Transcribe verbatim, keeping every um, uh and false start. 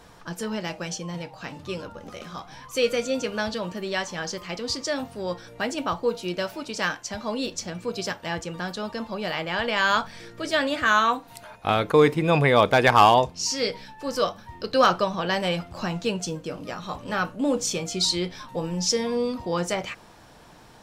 啊，这会来关心那些环境的问题哈。所以在今天节目当中，我们特地邀请到是台中市政府环境保护局的副局长陈宏毅陈副局长来到节目当中，跟朋友来聊一聊。副局长你好。呃，各位听众朋友，大家好。是副座都要讲好，咱的环境真重要哈。那目前其实我们生活在台。